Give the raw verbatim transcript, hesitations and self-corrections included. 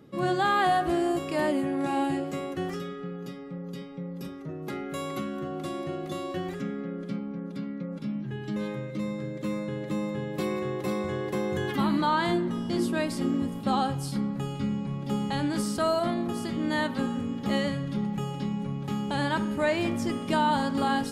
Will I ever get it right? My mind is racing with thoughts and the songs that never end, and I prayed to God last